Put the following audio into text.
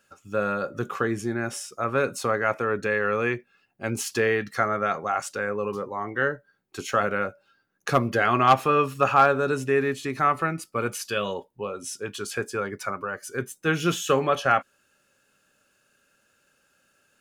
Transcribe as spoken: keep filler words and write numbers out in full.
the the craziness of it. So I got there a day early and stayed kind of that last day a little bit longer to try to come down off of the high that is the A D H D conference. But it still was, it just hits you like a ton of bricks. It's there's just so much happening.